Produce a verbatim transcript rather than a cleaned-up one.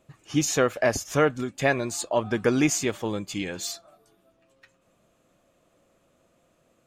He served as third lieutenant of the Galicia Volunteers.